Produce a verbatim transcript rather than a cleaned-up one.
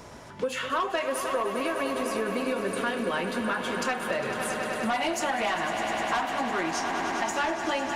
Which how Vegas Pro rearranges your video in the timeline to match your text edits. My name's Ariana. I'm from Greece. I started playing